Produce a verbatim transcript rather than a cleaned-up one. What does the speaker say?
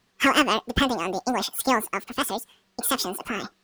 However, depending on the English skills of professors, exceptions apply.